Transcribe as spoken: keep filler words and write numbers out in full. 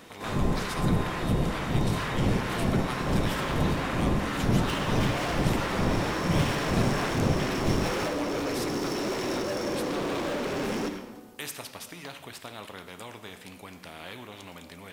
Estas pastillas cuestan alrededor de cincuenta euros noventa y nueve